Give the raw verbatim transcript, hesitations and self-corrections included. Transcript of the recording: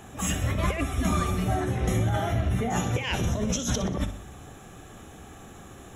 Yeah. I'm just done.